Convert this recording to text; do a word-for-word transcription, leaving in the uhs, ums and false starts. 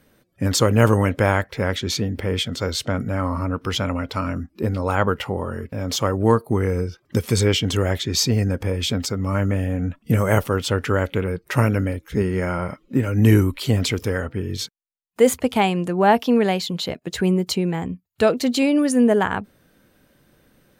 And so I never went back to actually seeing patients. I spent now one hundred percent of my time in the laboratory. And so I work with the physicians who are actually seeing the patients. And my main, you know, efforts are directed at trying to make the, uh, you know, new cancer therapies. This became the working relationship between the two men. Doctor June was in the lab.